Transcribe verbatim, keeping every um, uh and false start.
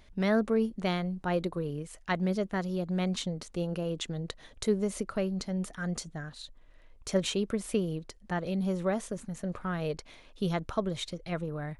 Melbury then, by degrees, admitted that he had mentioned the engagement to this acquaintance and to that, till she perceived that in his restlessness and pride he had published it everywhere,